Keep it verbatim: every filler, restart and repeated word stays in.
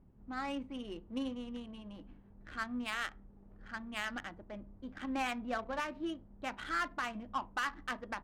ไม่สินี่นี่นี่นี่นี่ครั้งเนี้ยครั้งเนี้ยมันอาจจะเป็นอีกคะแนนเดียวก็ได้ที่แกพลาดไปนึกออกปะอาจจะแบบ